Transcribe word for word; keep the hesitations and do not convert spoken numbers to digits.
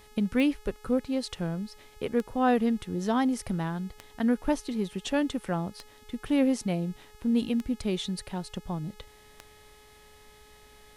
In brief but courteous terms, it required him to resign his command, and requested his return to France to clear his name from the imputations cast upon it.